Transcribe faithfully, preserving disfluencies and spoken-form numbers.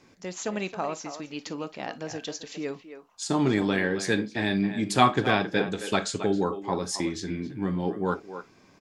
There's so many policies we need to look at. And those are just a few. So many layers. And, and you talk about the, the flexible work policies and remote work